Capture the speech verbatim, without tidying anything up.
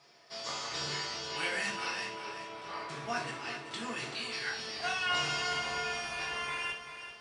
Where am I? What am I doing here?